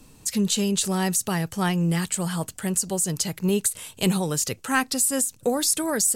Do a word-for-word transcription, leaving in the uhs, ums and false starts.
can change lives by applying natural health principles and techniques in holistic practices or stores